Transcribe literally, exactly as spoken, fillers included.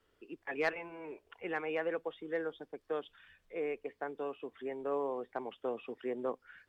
y paliar en, en la medida de lo posible los efectos eh, que están todos sufriendo, estamos todos sufriendo